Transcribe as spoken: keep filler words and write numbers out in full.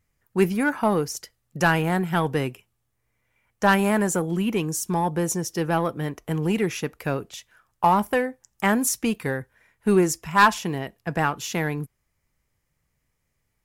with your host, Diane Helbig. Diane is a leading small business development and leadership coach, author, and speaker who is passionate about sharing